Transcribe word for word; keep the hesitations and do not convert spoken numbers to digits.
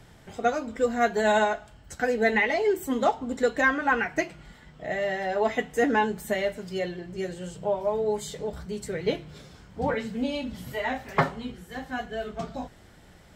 الخضره قلت له هذا تقريبا على صندوق، قلت له كامل غنعطيك آه واحد الثمن بسيط ديال ديال جوج اورو وخديته عليه، وعجبني بزاف عجبني بزاف هذا البلطو.